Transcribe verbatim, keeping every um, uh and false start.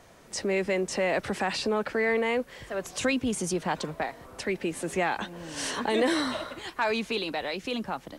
to move into a professional career now. So it's three pieces you've had to prepare? Three pieces, yeah. Mm. I know. How are you feeling about it? Are you feeling confident?